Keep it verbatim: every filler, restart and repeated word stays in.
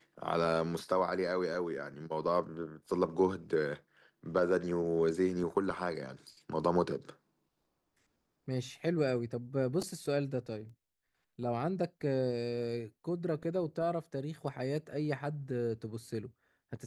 على مستوى عالي قوي قوي يعني. الموضوع بيتطلب جهد بدني وذهني وكل حاجة يعني. موضوع متعب. ماشي، حلو قوي. طب بص السؤال ده. طيب لو عندك آه، قدرة كده وتعرف تاريخ وحياة أي حد آه، تبص له،